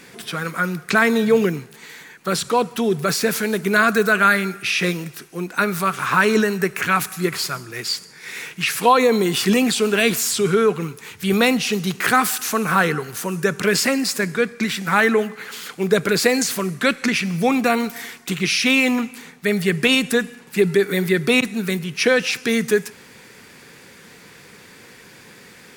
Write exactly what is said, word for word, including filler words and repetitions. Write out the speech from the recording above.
zu einem, einem kleinen Jungen, was Gott tut, was er für eine Gnade da rein schenkt und einfach heilende Kraft wirksam lässt. Ich freue mich, links und rechts zu hören, wie Menschen die Kraft von Heilung, von der Präsenz der göttlichen Heilung und der Präsenz von göttlichen Wundern, die geschehen, wenn wir beten, wir, wenn wir beten, wenn die Church betet,